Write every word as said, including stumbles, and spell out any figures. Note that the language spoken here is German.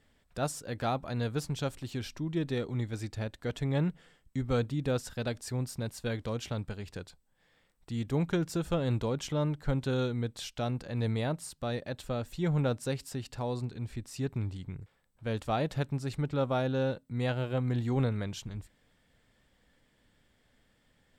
Das ergab eine wissenschaftliche Studie der Universität Göttingen, über die das Redaktionsnetzwerk Deutschland berichtet. Die Dunkelziffer in Deutschland könnte mit Stand Ende März bei etwa vierhundertsechzigtausend Infizierten liegen. Weltweit hätten sich mittlerweile mehrere Millionen Menschen infiziert.